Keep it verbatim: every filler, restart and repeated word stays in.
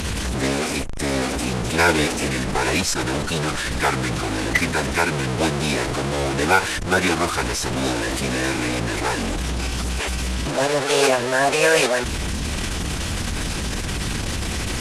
de, este, enclave en el paraíso neuquino. Carmen, ¿qué tal, Carmen? Buen día, ¿cómo le va? Mario Rojas le saluda de aquí de R N Radio. Buenos días, Mario, y bueno.